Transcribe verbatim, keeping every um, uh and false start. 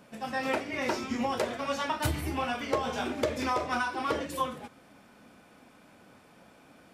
Kama shamba kasi simona vioja. Tina mahakamani kusol